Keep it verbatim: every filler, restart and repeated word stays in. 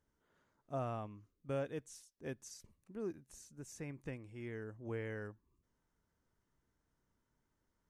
Um, but it's it's really it's the same thing here where